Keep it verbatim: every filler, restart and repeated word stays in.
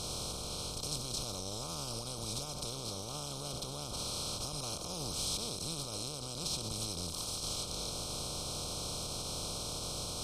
He just had a line. Whenever we got there, it was a line wrapped around. I'm like, oh shit. He was like, yeah, man, this should be getting